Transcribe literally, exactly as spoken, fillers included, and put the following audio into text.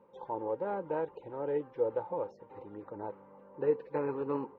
خانواده در کنار جاده ها سپری می کند. در کتاب بودم